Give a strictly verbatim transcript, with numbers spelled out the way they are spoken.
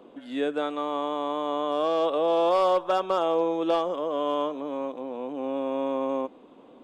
سيدنا ومولانا